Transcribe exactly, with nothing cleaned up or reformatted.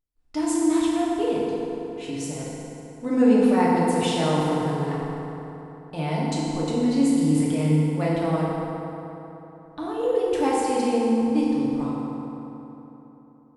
"Doesn't matter a bit," she said, removing fragments of shell from her lap. And, to put him at his ease again, went on, "Are you interested in Little Prop?"